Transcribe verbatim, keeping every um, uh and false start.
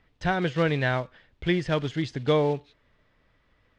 Time is running out. Please help us reach the goal.